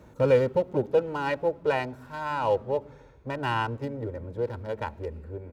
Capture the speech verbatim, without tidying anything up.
ก็เลยพวกปลูกต้นไม้พวกแปลงข้าวพวกแม่น้ำที่อยู่เนี่ยมันช่วยทำให้อากาศเย็นขึ้น